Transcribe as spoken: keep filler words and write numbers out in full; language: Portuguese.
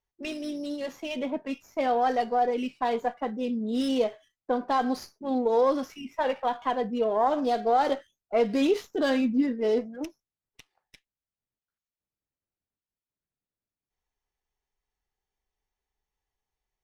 menininho assim, e de repente você olha, agora ele faz academia, então tá musculoso, assim, sabe, aquela cara de homem agora. É bem estranho de ver, viu?